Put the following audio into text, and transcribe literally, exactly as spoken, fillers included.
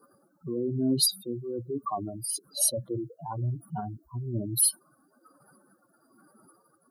Rayner's favorable comments settled Allen and onions.